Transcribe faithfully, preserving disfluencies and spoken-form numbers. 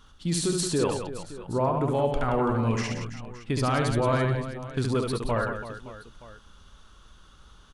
He stood still, robbed of all power of motion, his eyes wide, his lips apart.